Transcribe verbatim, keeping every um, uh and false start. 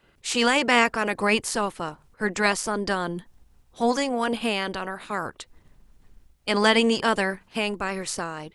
She lay back on a great sofa, her dress undone, holding one hand on her heart and letting the other hang by her side.